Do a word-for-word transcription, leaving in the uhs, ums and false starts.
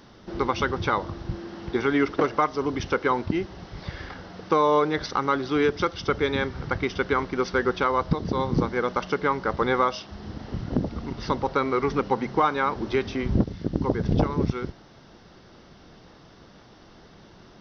do waszego ciała. Jeżeli już ktoś bardzo lubi szczepionki, to niech zanalizuje przed wszczepieniem takiej szczepionki do swojego ciała to, co zawiera ta szczepionka, ponieważ są potem różne powikłania u dzieci, u kobiet w ciąży.